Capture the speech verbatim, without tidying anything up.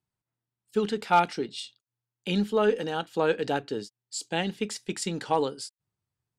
filter cartridge, inflow and outflow adapters, spanfix fixing collars,